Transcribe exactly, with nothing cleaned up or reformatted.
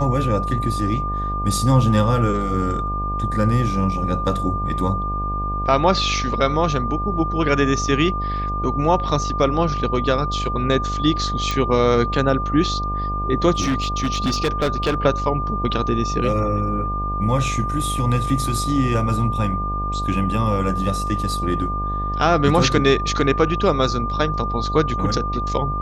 Ah ouais, je regarde quelques séries, mais sinon en général, euh, toute l'année, je, je regarde pas trop. Et toi? Bah, moi, je suis vraiment, j'aime beaucoup, beaucoup regarder des séries. Donc, moi, principalement, je les regarde sur Netflix ou sur euh, Canal+. Et toi, tu, tu utilises quelle, plate- quelle plateforme pour regarder des séries? Euh, Moi, je suis plus sur Netflix aussi et Amazon Prime, parce que j'aime bien euh, la diversité qu'il y a sur les deux. Ah, mais Et moi, toi, je t'es... connais, je connais pas du tout Amazon Prime. T'en penses quoi, du coup, de Ouais. cette plateforme?